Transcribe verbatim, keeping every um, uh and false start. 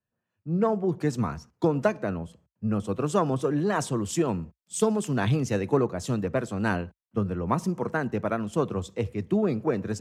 No busques más. Contáctanos. Nosotros somos la solución. Somos una agencia de colocación de personal donde lo más importante para nosotros es que tú encuentres